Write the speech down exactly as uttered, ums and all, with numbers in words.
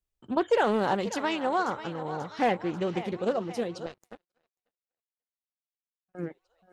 もちろん、あの、一番いいのは、あの、早く移動できることがもちろん一番いい。うん。